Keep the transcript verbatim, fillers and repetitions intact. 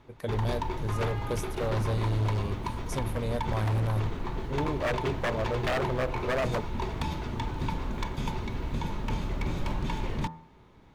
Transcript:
كلمات زي الاوركسترا، زي سيمفونيات معينة. امم اكيد طبعا، انت عارف ان انا كنت بلعب